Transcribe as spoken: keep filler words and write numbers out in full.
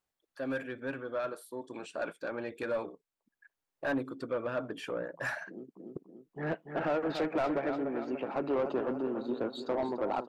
تعمل ريفيرب بقى للصوت ومش عارف تعمل ايه كده و... يعني كنت بقى بهبل شويه. أنا بشكل عام بحب المزيكا لحد دلوقتي، بحب المزيكا بس طبعا ما بلعبش